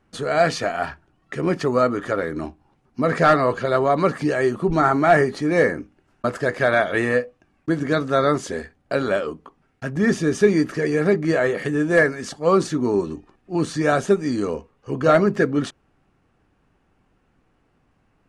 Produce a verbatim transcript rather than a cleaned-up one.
su'aasha ah kama jawaabi karayno markaan oo kale waa markii ay ku mahmaahi jireen madka karaaciye mid gardaranse alla og haddiise sayidka iyo raggii ay xidideen isqoonsigoodu uu siyaasad iyo hoggaaminta bulshada